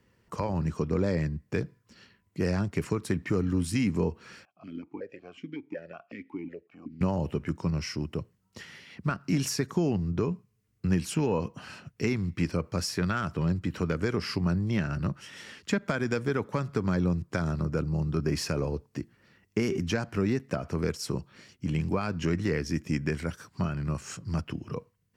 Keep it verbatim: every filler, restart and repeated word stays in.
conico, dolente, che è anche forse il più allusivo alla poetica schubertiana, è quello più noto, più conosciuto. Ma il secondo, nel suo empito appassionato, un empito davvero schumanniano, ci appare davvero quanto mai lontano dal mondo dei salotti e già proiettato verso il linguaggio e gli esiti del Rachmaninoff maturo.